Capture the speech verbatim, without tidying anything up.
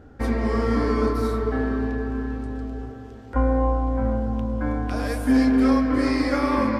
I think I'll be okay.